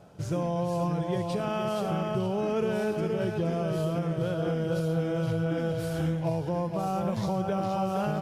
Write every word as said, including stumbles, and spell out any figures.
زار یکم دورت بگرده آقا من خودم